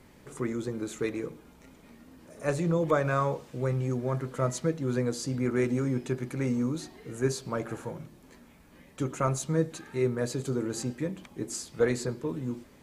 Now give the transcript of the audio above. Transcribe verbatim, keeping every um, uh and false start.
for using this radio. As you know by now, when you want to transmit using a C B radio, you typically use this microphone. To transmit a message to the recipient, it's very simple. You